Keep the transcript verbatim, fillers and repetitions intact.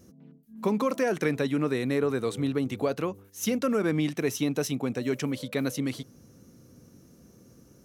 Con corte al treinta y uno de enero de dos mil veinticuatro, ciento nueve mil trescientos cincuenta y ocho mexicanas y mexicanos